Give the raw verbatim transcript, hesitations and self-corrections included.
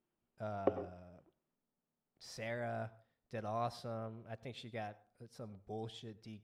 Uh, Sarah did awesome. I think she got some bullshit D